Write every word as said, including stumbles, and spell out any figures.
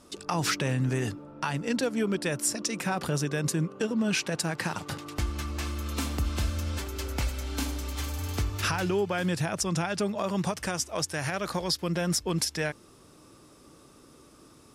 aufstellen will. Ein Interview mit der Z D K-Präsidentin Irme Stetter-Karp. Hallo bei Mit Herz und Haltung, eurem Podcast aus der Herde-Korrespondenz und der